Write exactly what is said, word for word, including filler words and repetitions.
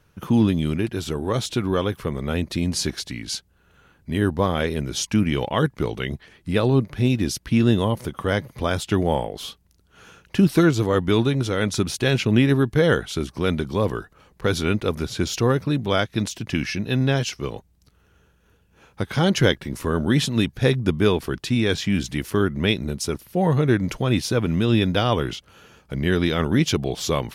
The cooling unit is a rusted relic from the nineteen sixties. Nearby, in the Studio Art Building, yellowed paint is peeling off the cracked plaster walls. Two-thirds of our buildings are in substantial need of repair, says Glenda Glover, president of this historically black institution in Nashville. A contracting firm recently pegged the bill for T S U's deferred maintenance at four hundred twenty-seven million dollars, a nearly unreachable sum